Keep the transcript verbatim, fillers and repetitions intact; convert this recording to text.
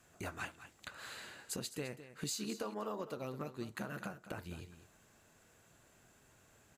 病。そして不思議と物事がうまくいかなかったり、